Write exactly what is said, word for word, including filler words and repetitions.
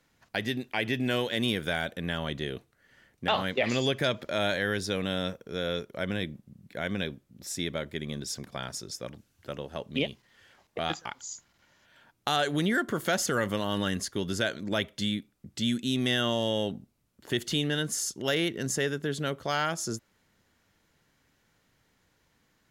I didn't I didn't know any of that, and now I do. Now oh, I'm, yes. I'm going to look up uh, Arizona. Uh, I'm going to I'm going to see about getting into some classes. That'll that'll help me. Yeah. Uh, uh, when you're a professor of an online school, does that like do you do you email fifteen minutes late and say that there's no class? Is